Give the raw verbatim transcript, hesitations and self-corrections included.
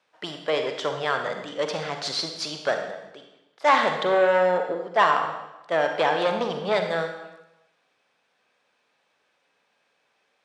必备的重要能力，而且还只是基本能力。在很多舞蹈的表演里面呢，